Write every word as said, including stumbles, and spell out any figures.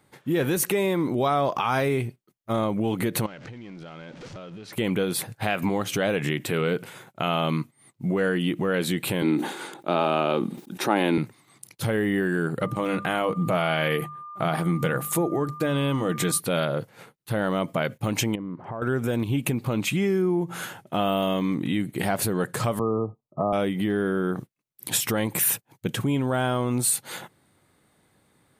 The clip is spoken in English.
Yeah, this game, while I uh, will get to my opinions on it, uh, this game does have more strategy to it, um, where you, whereas you can uh, try and tire your opponent out by uh, having better footwork than him, or just uh, tire him out by punching him harder than he can punch you. Um, you have to recover uh, your strength between rounds.